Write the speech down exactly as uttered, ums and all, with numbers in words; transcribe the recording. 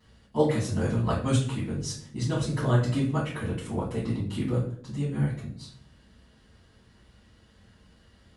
Old Casanova, like most Cubans, is not inclined to give much credit for what they did in Cuba to the Americans.